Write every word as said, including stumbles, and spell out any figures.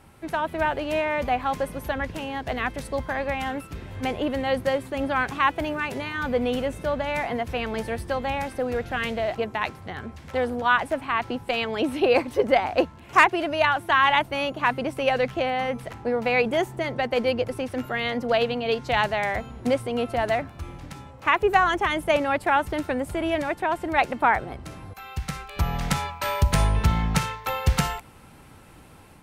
All throughout the year, they help us with summer camp and after-school programs. And even though those things aren't happening right now, the need is still there and the families are still there, so we were trying to give back to them. There's lots of happy families here today. Happy to be outside, I think, happy to see other kids. We were very distant, but they did get to see some friends waving at each other, missing each other. Happy Valentine's Day, North Charleston, from the City of North Charleston Rec Department.